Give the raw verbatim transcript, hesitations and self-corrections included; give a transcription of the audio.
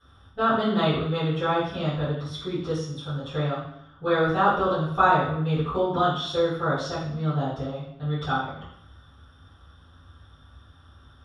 About midnight we made a dry camp at a discreet distance from the trail, where, without building a fire, we made a cold lunch serve for our second meal that day, and retired.